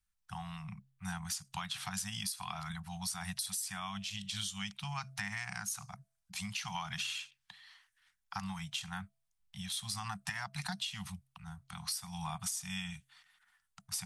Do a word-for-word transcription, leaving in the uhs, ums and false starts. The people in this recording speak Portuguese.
Então, né, você pode fazer isso, falar, olha, eu vou usar a rede social de dezoito até, sei lá, vinte horas à noite, né? Isso usando até aplicativo, né? Pelo celular você, você